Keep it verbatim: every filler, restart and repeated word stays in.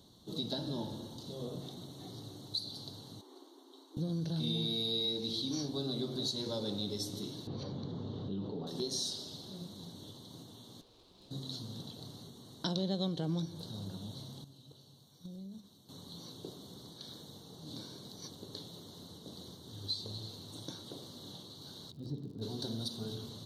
Titano. Don Ramón. Eh, dijimos, bueno, yo pensé va a venir este, el Loco Valdés. A ver a Don Ramón. Don Ramón. Es el que preguntan más por él.